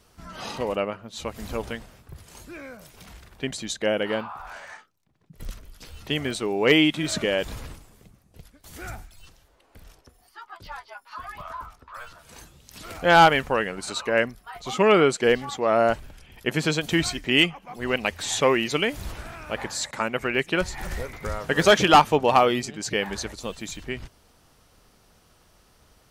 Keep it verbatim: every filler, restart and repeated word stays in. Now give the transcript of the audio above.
Oh, whatever. It's fucking tilting. Team's too scared again. Team is way too scared. Yeah, I mean, probably gonna lose this game. So it's one of those games where if this isn't two C P, we win like so easily. Like, it's kind of ridiculous. Like, it's actually laughable how easy this game is if it's not two C P.